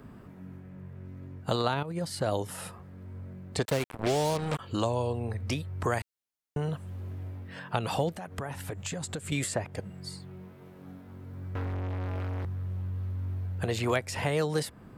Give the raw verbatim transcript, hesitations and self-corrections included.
Allow yourself to take one long, deep breath in and hold that breath for just a few seconds. And as you exhale this